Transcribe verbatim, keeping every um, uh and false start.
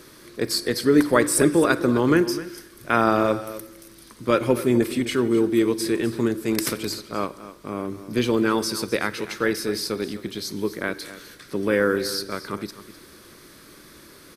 It's, it's really quite simple at the moment, uh, but hopefully in the future we will be able to implement things such as uh, uh, visual analysis of the actual traces so that you could just look at the layers uh, computationally.